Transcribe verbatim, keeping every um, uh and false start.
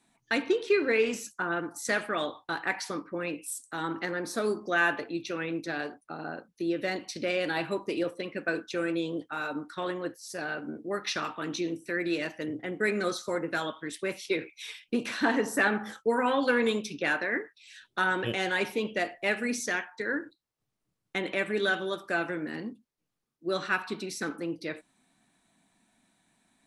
I think you raise um, several uh, excellent points, um, and I'm so glad that you joined uh, uh, the event today, and I hope that you'll think about joining um, Collingwood's um, workshop on June thirtieth and, and bring those four developers with you, because um, we're all learning together, um, yeah. and I think that every sector and every level of government will have to do something different.